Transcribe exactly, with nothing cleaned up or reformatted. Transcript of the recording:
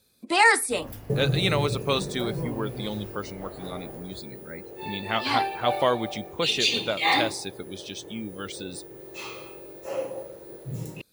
Embarrassing. Uh, you know, as opposed to if you were the only person working on it and using it, right? I mean, how how, how far would you push it without tests if it was just you versus